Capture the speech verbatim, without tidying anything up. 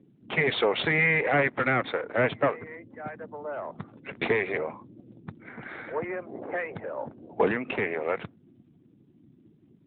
Cahill. See how you pronounce it. How you spell it? C H I L L. Cahill. William Cahill. William Cahill. That's